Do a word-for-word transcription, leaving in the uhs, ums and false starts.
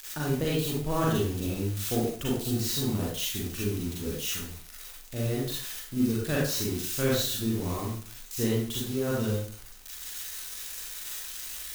I beg your pardon again for talking so much to include intellectual, and you will cut it first to the one, then to the other.